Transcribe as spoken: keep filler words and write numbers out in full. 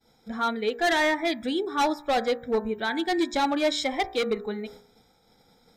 धाम लेकर आया है ड्रीम हाउस प्रोजेक्ट, वो भी रानीगंज जामुड़िया शहर के बिल्कुल नहीं।